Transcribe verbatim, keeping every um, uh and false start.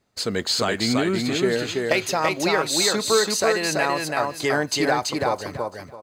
Some exciting, Some exciting news, news to share. To share. Hey, Tom, hey, Tom we are we super, super excited, excited to announce our Guaranteed Opera program. program.